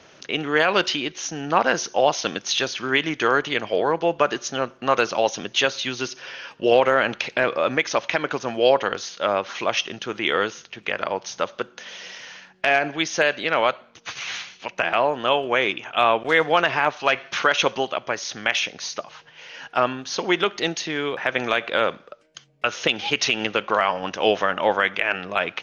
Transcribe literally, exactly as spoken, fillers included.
in reality, it's not as awesome. It's just really dirty and horrible, but it's not, not as awesome. It just uses water and uh, a mix of chemicals and waters uh, flushed into the earth to get out stuff. But and we said, you know what? What the hell? No way. Uh, we want to have like pressure built up by smashing stuff. Um, so we looked into having like a, a thing hitting the ground over and over again, like